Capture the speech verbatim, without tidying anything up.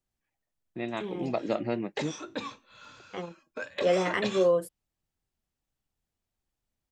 Nên là cũng À. bận rộn hơn một chút. À, vậy là anh vừa